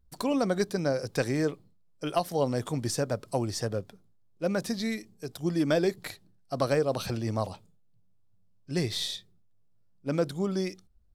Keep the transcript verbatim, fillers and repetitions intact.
تذكرون لما قلت ان التغيير الافضل انه يكون بسبب او لسبب؟ لما تجي تقول لي ملك ابى اغيره بخليه مره، ليش؟ لما تقول لي